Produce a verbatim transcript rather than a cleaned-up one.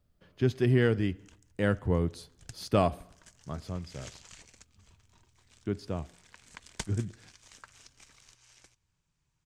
just to hear the air quotes stuff my son says. Good stuff. Good.